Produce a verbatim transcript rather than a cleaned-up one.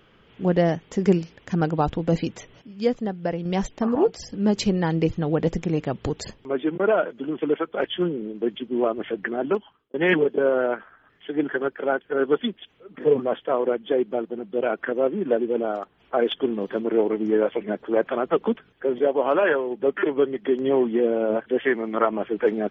ወደ ትግል ከመግባቱ በፊት የት ነበር የሚያስተምሩት? መቼና እንዴት ነው ወደ ትግል የገቡት? መጀመሪያ ድሉን ስለሰጣችሁኝ በእጅጉ አመሰግናለሁ። እኔ ወደ ትግል ከመቀላቀል በፊት ላስታ አውራጃ ይባል በነበረ አካባቢ ላሊበላ ሃይስኩል ነው ተምሬው ረብዬ ያሰኛ ክፍል ያጠናቀቅኩት። ከዚያ በኋላ ያው በቅርብ በሚገኘው የደሴ መምህራን ማሰልጠኛ